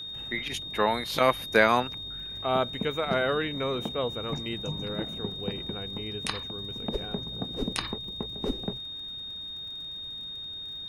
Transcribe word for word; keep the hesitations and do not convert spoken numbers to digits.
Are you just throwing stuff down? Uh, because I already know the spells, I don't need them. They're extra weight, and I need as much room as I can.